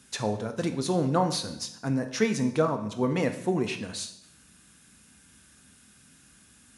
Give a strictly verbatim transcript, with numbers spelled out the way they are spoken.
told her that it was all nonsense and that trees and gardens were mere foolishness.